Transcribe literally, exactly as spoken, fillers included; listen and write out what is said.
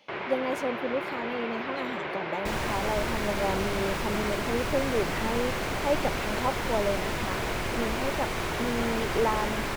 ยังไงเชิญคุณลูกค้าในในห้องอาหารก่อนได้นะคะ เราทางโรงแรมมี คอมพลีเมนทรี เครื่องดื่มให้ ให้กับทั้งครอบครัวเลยนะคะ มีให้กับ มีร้าน